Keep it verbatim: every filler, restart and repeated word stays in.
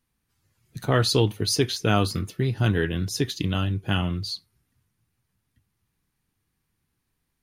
The car sold for six thousand three hundred and sixty-nine pounds.